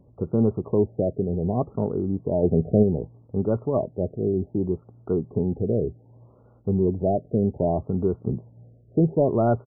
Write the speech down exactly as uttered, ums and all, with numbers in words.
to finish a close second in an optional eighty thousand claimer. And guess what? That's where we see this great king today, in the exact same class and distance. Since that last